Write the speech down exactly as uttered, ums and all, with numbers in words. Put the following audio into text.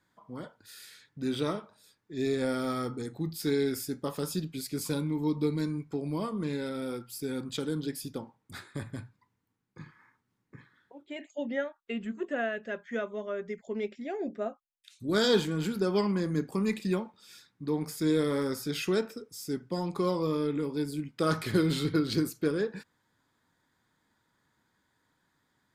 Ouais, déjà. Et euh, bah, écoute, c'est c'est pas facile puisque c'est un nouveau domaine pour moi, mais euh, c'est un challenge excitant. Ok, trop bien. Et du coup, t'as, t'as pu avoir euh, des premiers clients ou pas? Ouais, je viens juste d'avoir mes, mes premiers clients, donc c'est euh, c'est chouette. C'est pas encore euh, le résultat que je- j'espérais,